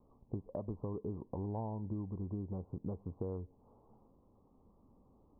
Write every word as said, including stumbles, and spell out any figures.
This episode is long, dude, but it is necessary.